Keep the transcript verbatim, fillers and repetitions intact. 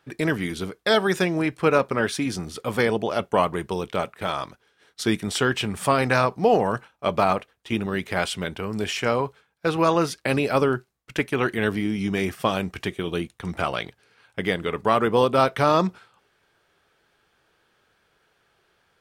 interviews of everything we put up in our seasons available at Broadway Bullet dot com. So you can search and find out more about Tina Marie Casamento and this show, as well as any other particular interview you may find particularly compelling. Again, go to Broadway Bullet dot com.